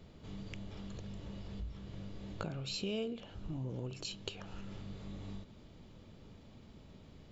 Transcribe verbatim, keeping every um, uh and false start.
карусель мультики